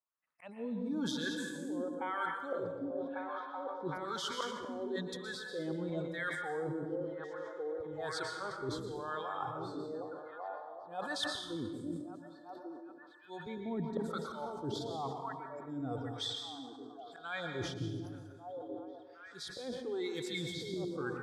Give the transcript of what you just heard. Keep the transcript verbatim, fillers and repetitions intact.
and will use it for our good. The verse we're called into his family, and therefore he has a purpose for our lives. Now this belief will be more difficult for some than others, and I understand that, especially if you've suffered